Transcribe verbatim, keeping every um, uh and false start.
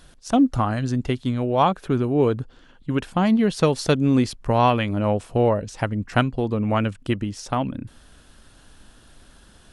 Sometimes, in taking a walk through the wood, you would find yourself suddenly sprawling on all fours, having trampled on one of Gibby's salmon.